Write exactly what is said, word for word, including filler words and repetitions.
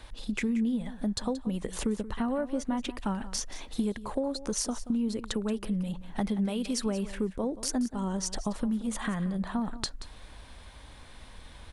He drew near and told me that through the power of his magic arts, he had caused the soft music to waken me and had made his way through bolts and bars to offer me his hand and heart.